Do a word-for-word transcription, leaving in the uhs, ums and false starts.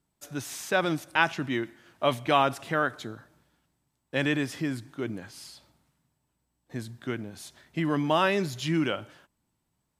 the seventh attribute of God's character, and it is his goodness. His goodness. He reminds Judah